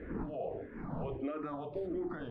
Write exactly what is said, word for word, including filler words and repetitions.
О, вот надо вот сколько